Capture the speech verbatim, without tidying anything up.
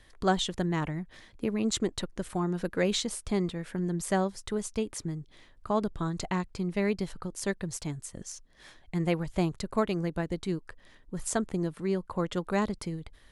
blush of the matter, the arrangement took the form of a gracious tender from themselves to a statesman called upon to act in very difficult circumstances, and they were thanked accordingly by the Duke, with something of real cordial gratitude,